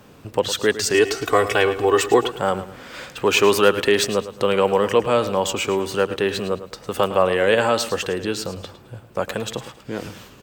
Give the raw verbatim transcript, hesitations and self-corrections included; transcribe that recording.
But it's great to see it, the current climate of motorsport. Um, I suppose shows the reputation that Donegal Motoring Club has, and also shows the reputation that the Finn Valley area has for stages and yeah, that kind of stuff. Yeah.